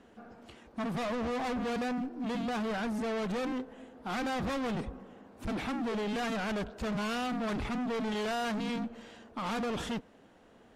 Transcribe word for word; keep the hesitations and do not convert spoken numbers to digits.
نرفعه أولا لله عز وجل على فضله، فالحمد لله على التمام والحمد لله على الختام.